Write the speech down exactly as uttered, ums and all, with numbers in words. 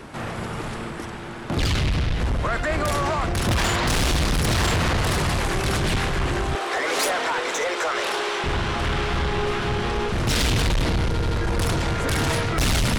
We're being overrun! Enemy care package incoming.